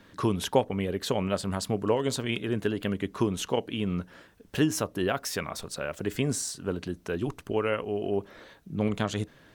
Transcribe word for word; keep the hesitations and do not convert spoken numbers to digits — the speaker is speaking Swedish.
kunskap om Ericsson. Men alltså de här småbolagen så är det inte lika mycket kunskap inprisat i aktierna så att säga. För det finns väldigt lite gjort på det och, och någon kanske